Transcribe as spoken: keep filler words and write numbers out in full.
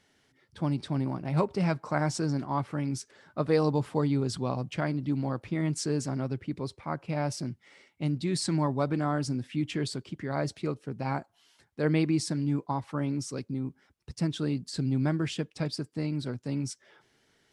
twenty twenty-one. I hope to have classes and offerings available for you as well. I'm trying to do more appearances on other people's podcasts and, and do some more webinars in the future. So keep your eyes peeled for that. There may be some new offerings, like new, potentially some new membership types of things, or things